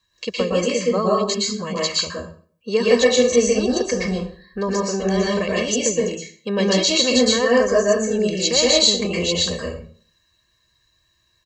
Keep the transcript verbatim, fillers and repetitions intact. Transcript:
Кипавис Балович мальчика. Я хочу присоединиться к ним, но вспоминаю про исповедь, и мальчишки начинают казаться мне величайшими грешниками.